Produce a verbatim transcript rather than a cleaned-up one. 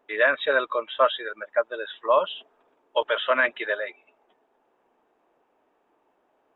Presidència del Consorci del Mercat de les Flors o persona en qui delegui.